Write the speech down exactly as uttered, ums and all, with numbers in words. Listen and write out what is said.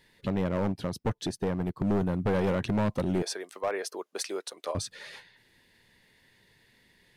planera om transportsystemen i kommunen, börja göra klimatanalyser inför varje stort beslut som tas.